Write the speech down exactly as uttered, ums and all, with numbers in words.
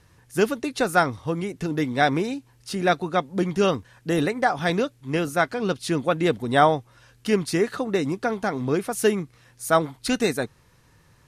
Giới phân tích cho rằng hội nghị thượng đỉnh Nga-Mỹ chỉ là cuộc gặp bình thường để lãnh đạo hai nước nêu ra các lập trường quan điểm của nhau, kiềm chế không để những căng thẳng mới phát sinh, song chưa thể giải quyết.